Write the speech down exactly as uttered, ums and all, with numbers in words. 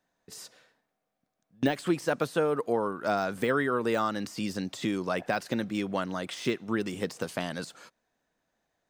next week's episode or uh, very early on in season two, like that's going to be when like shit really hits the fan. Is